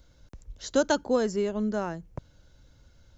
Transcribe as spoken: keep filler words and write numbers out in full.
что такое за ерунда